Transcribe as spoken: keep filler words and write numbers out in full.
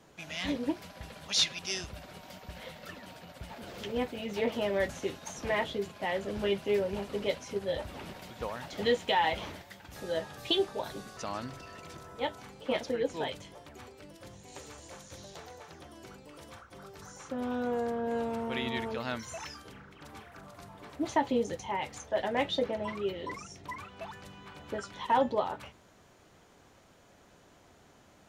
Hey man, what should we do? You have to use your hammer to smash these guys and wade through, and you have to get to the, the door. To this guy, to the pink one. It's on. Yep, can't see this cool. fight. So. What do you do to kill him? I just have to use attacks, but I'm actually going to use this POW block.